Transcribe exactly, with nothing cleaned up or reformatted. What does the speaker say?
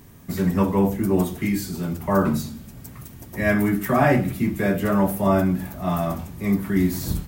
and he'll go through those pieces and parts. And we've tried to keep that general fund uh, increase